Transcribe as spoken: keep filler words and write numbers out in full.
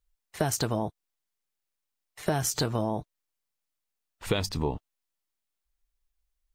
Festival. Festival. Festival.